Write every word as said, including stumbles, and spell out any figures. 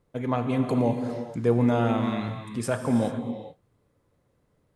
que más bien como de una, quizás como